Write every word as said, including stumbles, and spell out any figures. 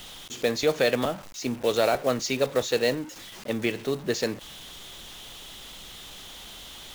suspensió ferma s'imposarà quan siga procedent en virtut de sentència